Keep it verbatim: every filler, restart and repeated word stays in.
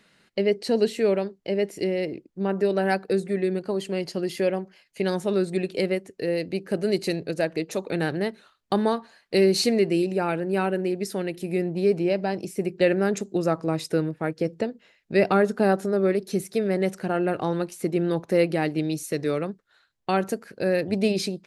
Evet çalışıyorum. Evet, eee, maddi olarak özgürlüğüme kavuşmaya çalışıyorum. Finansal özgürlük evet, eee, bir kadın için özellikle çok önemli. Ama eee, şimdi değil, yarın, yarın değil, bir sonraki gün diye diye ben istediklerimden çok uzaklaştığımı fark ettim. Ve artık hayatımda böyle keskin ve net kararlar almak istediğim noktaya geldiğimi hissediyorum. Artık eee, bir değişiklik